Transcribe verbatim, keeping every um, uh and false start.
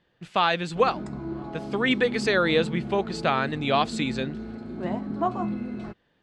five as well. The three biggest areas we focused on in the off-season.